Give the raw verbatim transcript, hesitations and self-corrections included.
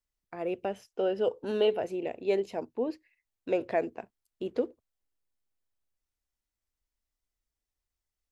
arepas, todo eso me fascina. Y el champús me encanta. ¿Y tú?